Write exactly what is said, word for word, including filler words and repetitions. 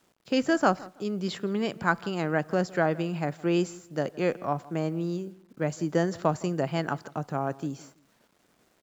Cases of indiscriminate parking and reckless driving have raised the ire of many residents, forcing the hand of the authorities.